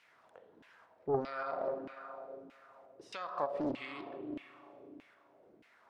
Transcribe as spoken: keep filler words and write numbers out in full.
وساق فيه